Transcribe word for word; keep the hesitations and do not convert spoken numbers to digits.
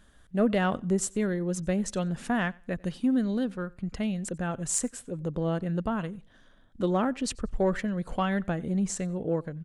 No doubt this theory was based on the fact that the human liver contains about a sixth of the blood in the body, the largest proportion required by any single organ.